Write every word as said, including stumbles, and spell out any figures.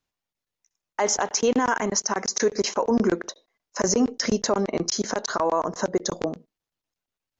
Als Athena eines Tages tödlich verunglückt, versinkt Triton in tiefer Trauer und Verbitterung.